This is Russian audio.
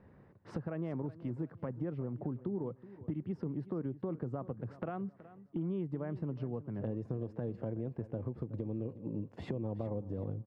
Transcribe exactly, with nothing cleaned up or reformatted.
Сохраняем русский язык, поддерживаем культуру, переписываем историю только западных стран и не издеваемся над животными. Здесь нужно вставить фрагменты из старых выпусков, где мы все наоборот делаем.